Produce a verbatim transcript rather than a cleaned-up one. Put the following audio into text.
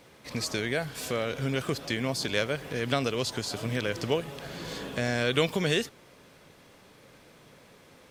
Stuga för hundrasjuttio gymnasieelever i blandade årskurser från hela Göteborg. De kommer hit